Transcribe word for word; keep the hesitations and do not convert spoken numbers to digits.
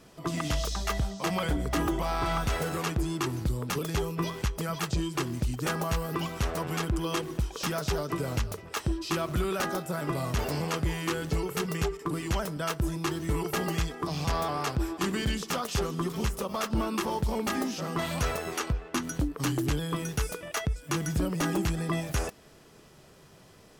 I'm wearing it too bad. Every me deep on top, bully on me. Me have to chase them, me keep them around. Up in the club, she a shotgun. She a blow like a time bomb. I'm gonna get a joke for me. When you wind that thing, baby, roll for me. Aha, you be distraction. You boost a bad man for confusion. Are you feeling it? Baby, tell me how you feeling it.